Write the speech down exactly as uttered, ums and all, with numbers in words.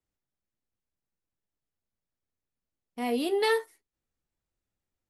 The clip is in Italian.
È in...